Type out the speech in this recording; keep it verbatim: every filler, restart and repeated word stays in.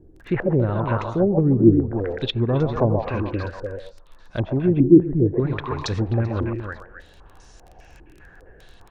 She had now got all the reward that he would ever promised her, and she really did feel grateful to his memory.